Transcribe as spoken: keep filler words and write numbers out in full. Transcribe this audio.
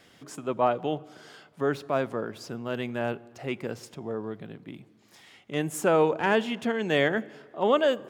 books of the Bible, verse by verse, and letting that take us to where we're going to be. And so as you turn there, I want to